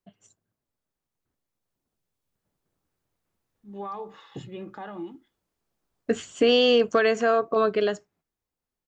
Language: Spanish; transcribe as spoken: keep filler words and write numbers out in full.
Wow, es bien caro, ¿eh? Sí, por eso como que las